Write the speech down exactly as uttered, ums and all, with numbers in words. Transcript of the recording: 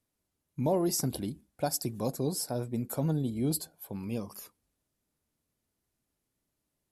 More recently, plastic bottles have been commonly used for milk.